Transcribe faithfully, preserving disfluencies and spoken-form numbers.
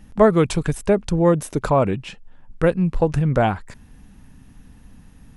Margot took a step towards the cottage. Breton pulled him back.